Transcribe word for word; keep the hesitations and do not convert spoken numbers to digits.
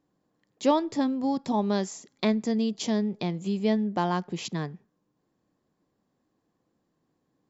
John Turnbull Thomson Anthony Chen and Vivian Balakrishnan